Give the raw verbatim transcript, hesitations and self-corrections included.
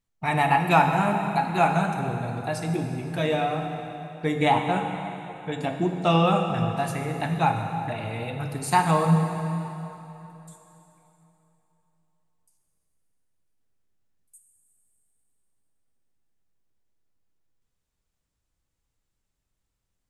Hay là đánh gần á, đánh gần á thường là người ta sẽ dùng những cây ờ, cây gạt á, cây gạt booster á, là người ta sẽ đánh gần để nó chính xác hơn.